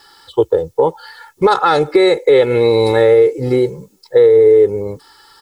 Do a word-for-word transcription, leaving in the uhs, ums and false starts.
suo tempo, ma anche ehm, eh, gli, ehm,